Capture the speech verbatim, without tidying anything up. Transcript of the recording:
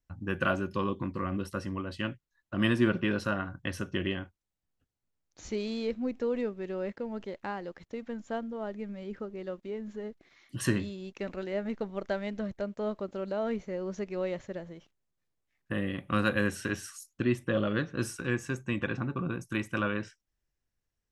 detrás de todo controlando esta simulación. También es divertida esa, esa teoría. Sí, es muy turbio, pero es como que, ah, lo que estoy pensando, alguien me dijo que lo piense Sí, y que en realidad mis comportamientos están todos controlados y se deduce que voy a hacer así. eh, o sea, es, es triste a la vez, es, es este, interesante, pero es triste a la vez